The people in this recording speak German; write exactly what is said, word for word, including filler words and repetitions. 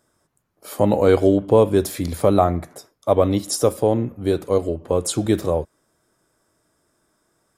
Von Europa wird viel verlangt, aber nichts davon wird Europa zugetraut.